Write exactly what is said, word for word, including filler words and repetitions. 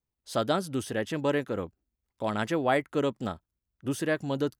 सदांच दुसऱ्याचें बरें करप, कोणाचें वायट करप ना, दुसऱ्याक मदत